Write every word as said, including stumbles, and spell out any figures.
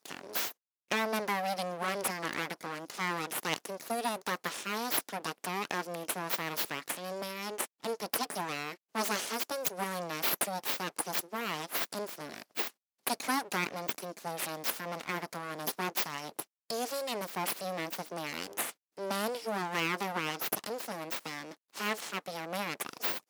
I remember reading one journal article in college that concluded that the highest predictor of mutual satisfaction in marriage, in particular, was a husband's willingness to accept his wife's influence. To quote Gottman's conclusions from an article on his website, even in the first few months of marriage, men who allow their wives to influence them have happier marriages.